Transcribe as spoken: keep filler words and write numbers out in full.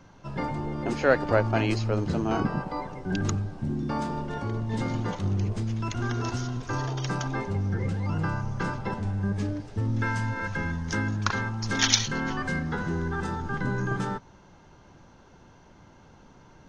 I'm sure I could probably find a use for them somewhere.